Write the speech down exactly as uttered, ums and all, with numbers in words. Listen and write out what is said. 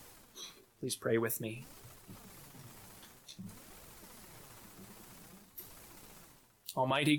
Please pray with me. Almighty